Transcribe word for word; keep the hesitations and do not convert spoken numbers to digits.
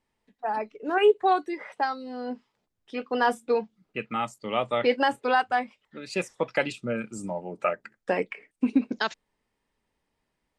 Tak, no i po tych tam kilkunastu, piętnastu latach, piętnastu latach się spotkaliśmy znowu, tak. Tak. A